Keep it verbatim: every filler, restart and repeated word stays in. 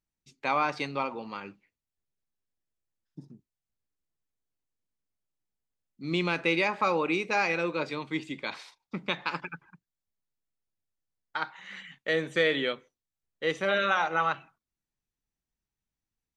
estaba haciendo algo mal. Mi materia favorita era educación física. En serio. Esa era la, la más.